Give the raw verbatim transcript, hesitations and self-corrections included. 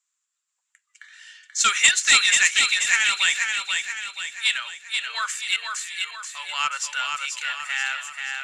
So his thing so is his that he can kind of like, kind of like, you know, morph into a lot of stuff. He can have.